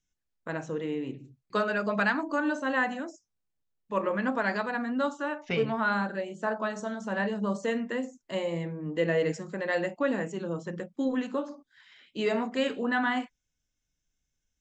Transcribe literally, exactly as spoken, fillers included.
para sobrevivir. Cuando lo comparamos con los salarios, por lo menos para acá, para Mendoza, sí. fuimos a revisar cuáles son los salarios docentes eh, de la Dirección General de Escuelas, es decir, los docentes públicos, y vemos que una maestra